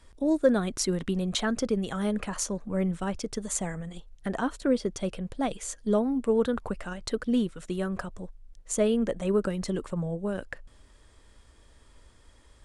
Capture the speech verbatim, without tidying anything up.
All the knights who had been enchanted in the Iron Castle were invited to the ceremony, and after it had taken place, Long, Broad and Quickeye took leave of the young couple, saying that they were going to look for more work.